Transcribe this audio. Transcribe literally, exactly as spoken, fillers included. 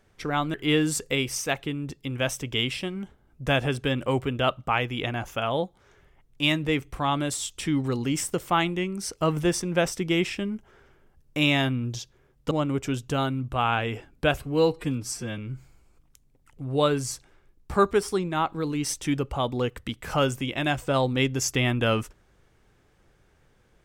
Around there is a second investigation that has been opened up by the N F L, and they've promised to release the findings of this investigation. And the one which was done by Beth Wilkinson was purposely not released to the public because the N F L made the stand of,